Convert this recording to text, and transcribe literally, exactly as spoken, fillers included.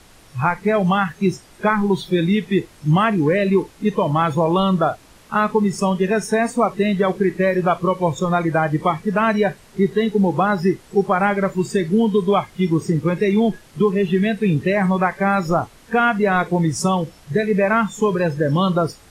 Raquel Marques, Carlos Felipe, Mário Hélio e Tomás Holanda. A comissão de recesso atende ao critério da proporcionalidade partidária e tem como base o parágrafo segundo do artigo cinquenta e um do Regimento Interno da Casa. Cabe à comissão deliberar sobre as demandas